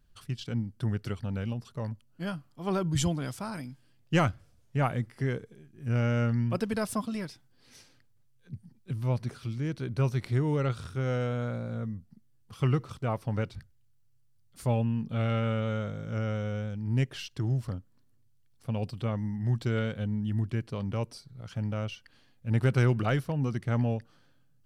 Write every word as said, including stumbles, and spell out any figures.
gefietst en toen weer terug naar Nederland gekomen. Ja, wat wel een bijzondere ervaring. Ja, ja. Ik, uh, um, wat heb je daarvan geleerd? Wat ik geleerd heb, dat ik heel erg uh, gelukkig daarvan werd. Van uh, uh, niks te hoeven. Van altijd daar moeten en je moet dit en dat, agenda's. En ik werd er heel blij van dat ik helemaal